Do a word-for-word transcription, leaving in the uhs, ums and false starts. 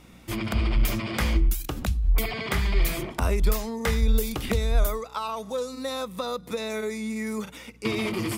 I don't really care, I will never bury you. It is